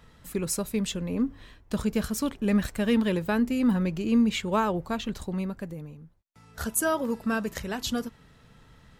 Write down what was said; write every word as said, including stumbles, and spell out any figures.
פילוסופיים שונים, תוך התייחסות למחקרים רלוונטיים המגיעים משורה ארוכה של תחומים אקדמיים. חצור הוקמה בתחילת שנות